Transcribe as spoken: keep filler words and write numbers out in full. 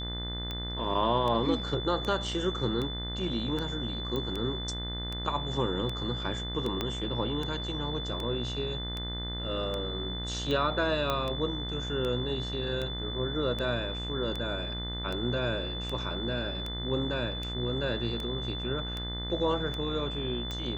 哦，那可那那其实可能地理，因为它是理科，可能大部分人可能还是不怎么能学得好，因为他经常会讲到一些，呃，气压带啊，温就是那些，比如说热带、副热带、寒带、副寒带、温带、副温带这些东西，其实不光是说要去记，